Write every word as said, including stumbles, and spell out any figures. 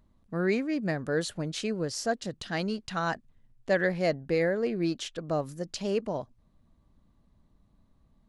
Marie remembers when she was such a tiny tot that her head barely reached above the table.